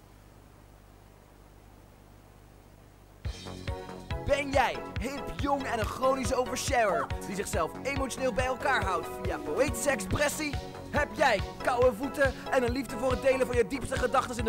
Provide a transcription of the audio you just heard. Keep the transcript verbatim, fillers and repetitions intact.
Ben jij hip, jong en een chronisch oversharer die zichzelf emotioneel bij elkaar houdt via poëtische expressie? Heb jij koude voeten en een liefde voor het delen van je diepste gedachten in de